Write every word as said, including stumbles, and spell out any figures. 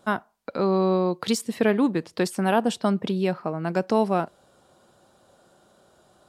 Кристофера любит, то есть она рада, что он приехал, она готова